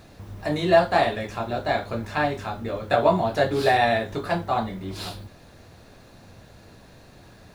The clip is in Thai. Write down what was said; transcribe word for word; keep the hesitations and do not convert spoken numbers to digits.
อันนี้แล้วแต่เลยครับแล้วแต่คนไข้ครับเดี๋ยวแต่ว่าหมอจะดูแลทุกขั้นตอนอย่างดีครับ